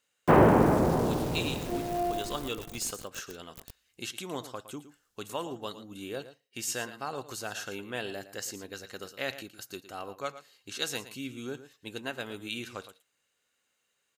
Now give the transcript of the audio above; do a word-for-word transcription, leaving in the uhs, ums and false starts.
hogy él úgy, hogy az angyalok visszatapsoljanak. És kimondhatjuk, hogy valóban úgy él, hiszen vállalkozásai mellett teszi meg ezeket az elképesztő távokat, és ezen kívül még a neve mögé írhatjuk